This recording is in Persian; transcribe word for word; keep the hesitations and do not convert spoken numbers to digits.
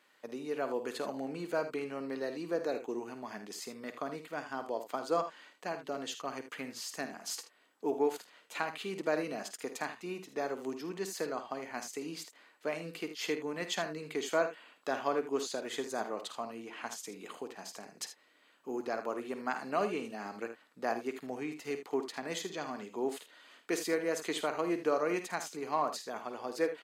رده روابط عمومی و بین‌المللی و در گروه مهندسی مکانیک و هوافضا در دانشگاه پرینستون است. او گفت تأکید بر این است که تهدید در وجود سلاح‌های هسته‌ای است و اینکه چگونه چندین کشور در حال گسترش زرادخانه هسته‌ای خود هستند. او درباره معنای این امر در یک محیط پرتنش جهانی گفت بسیاری از کشورهای دارای تسلیحات در حال حاضر